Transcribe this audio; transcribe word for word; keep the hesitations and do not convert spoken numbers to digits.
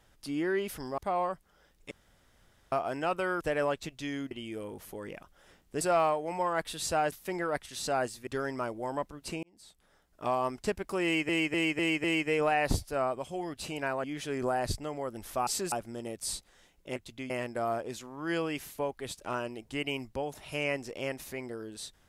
Deary from Rock Power. Uh, another that I like to do video for you. This is uh, one more exercise, finger exercise during my warm-up routines. Um, typically, they they they they they last uh, the whole routine. I like usually lasts no more than five, five minutes, and to do and uh, is really focused on getting both hands and fingers